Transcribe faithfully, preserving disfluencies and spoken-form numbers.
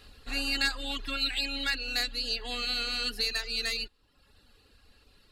الذين أوتوا العلم الذي أنزل إليك